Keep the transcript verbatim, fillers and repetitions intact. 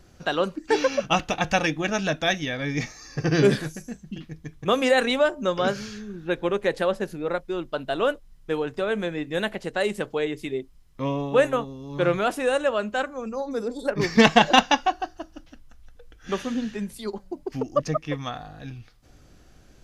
pantalón. Hasta, hasta recuerdas la talla. No, miré arriba, nomás recuerdo que la chava se subió rápido el pantalón, me volteó a ver, me dio una cachetada y se fue. Y así de, oh. Bueno, ¿pero me vas a ayudar a levantarme o no? Me duele la rodilla. No fue mi intención. Pucha, qué mal.